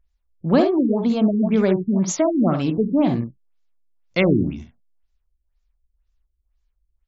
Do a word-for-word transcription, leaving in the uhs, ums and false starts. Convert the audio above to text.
When will the inauguration ceremony begin? A.